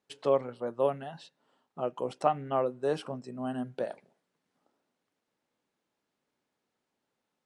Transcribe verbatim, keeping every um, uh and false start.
Les torres rodones al costat nord-est continuen en peu.